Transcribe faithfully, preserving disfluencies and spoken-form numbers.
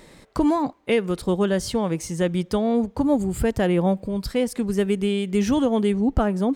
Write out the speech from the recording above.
Comment est votre relation avec ces habitants ? Comment vous faites à les rencontrer ? Est-ce que vous avez des, des jours de rendez-vous, par exemple ?